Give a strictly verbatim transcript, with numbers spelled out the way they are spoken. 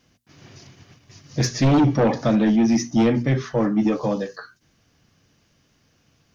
Extremely important uses D M P four video codec.